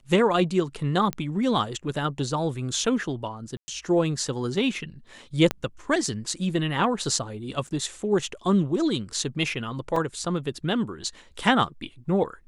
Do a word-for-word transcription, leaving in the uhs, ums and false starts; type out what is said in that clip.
Their ideal cannot be realized without dissolving social bonds and destroying civilization, yet the presence, even in our society, of this forced, unwilling submission on the part of some of its members cannot be ignored.